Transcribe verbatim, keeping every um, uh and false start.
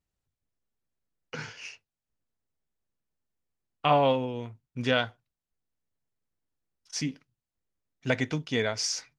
Oh, ya. Sí, la que tú quieras.